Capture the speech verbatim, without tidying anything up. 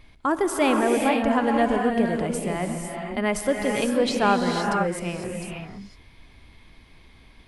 All the same, I would like to have another look at it, I said, and I slipped an English sovereign into his hand.